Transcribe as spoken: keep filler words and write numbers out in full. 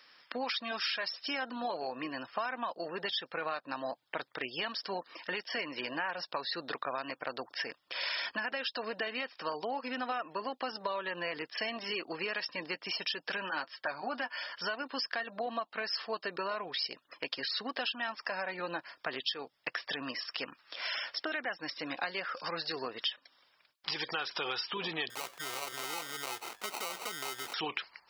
Апошнюю шасці адмоваў Мінінфарма ў выдачы прыватнаму прадпрыемству ліцэнзіі на распаўсюд друкаванай прадукцыі. Нагадаю, што выдавецтва Логвінава было пазбаўленае ліцэнзіі ў верасні две тысячы трынаццатага года за выпуск альбома «Прэс-фота Беларусі», які суд Ашмянскага раёна палічыў экстрэмісцкім. З падрабязнасцямі Олег Груздзюловіч. девятнадцатого студеня суд.